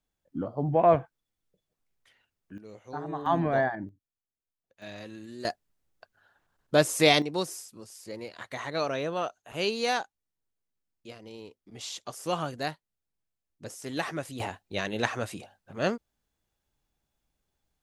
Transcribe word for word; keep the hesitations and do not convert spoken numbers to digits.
لحوم بقر. لحمة لحوم حمرا بقر. يعني. آه لا. بس يعني بص بص يعني كحاجة قريبة هي. يعني مش اصلها ده. بس اللحمة فيها يعني لحمة فيها تمام.